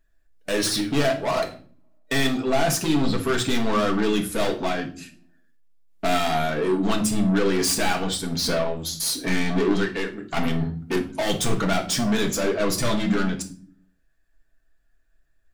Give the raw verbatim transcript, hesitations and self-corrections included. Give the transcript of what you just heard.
as to yeah. why. And last game was the first game where I really felt like uh, one team really established themselves, and it was. It, I mean, it all took about two minutes. I, I was telling you during the. T-